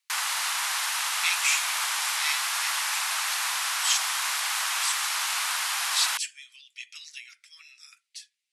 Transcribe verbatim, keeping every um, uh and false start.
Since we will be building upon that,